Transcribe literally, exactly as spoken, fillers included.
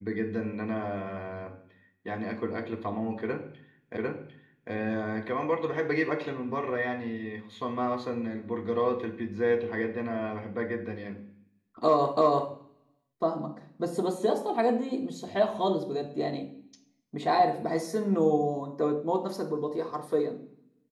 جدا ان انا يعني اكل اكل بتاع ماما كده كده. آه كمان برضو بحب اجيب اكل من بره، يعني خصوصا مع مثلا البرجرات البيتزات الحاجات دي انا بحبها جدا يعني. اه اه فاهمك. بس بس يا اسطى الحاجات دي مش صحيه خالص بجد يعني. مش عارف، بحس انه انت بتموت نفسك بالبطيء حرفيا.